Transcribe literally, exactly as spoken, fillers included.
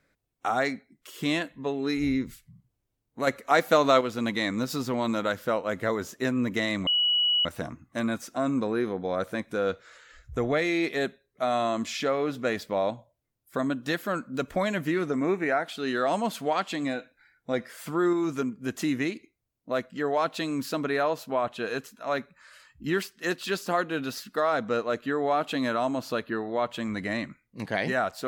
I can't believe, like, I felt I was in the game. This is the one that I felt like I was in the game with him. And it's unbelievable. I think the the way it um, shows baseball from a different, the point of view of the movie, actually, you're almost watching it like through the, the T V. Like you're watching somebody else watch it. It's like, you're, it's just hard to describe, but like you're watching it almost like you're watching the game. Okay. Yeah. So